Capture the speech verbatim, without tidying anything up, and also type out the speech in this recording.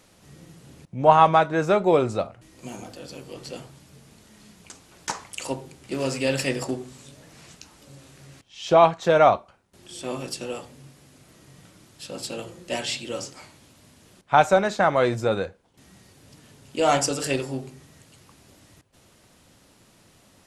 محمد رضا گلزار. محمد رضا گلزار. خب یه بازیگر خیلی خوب. شاه چراغ. شاه چراغ. شاه چراغ در شیراز. حسن شمایل زاده. یا آهنگساز خیلی خوب.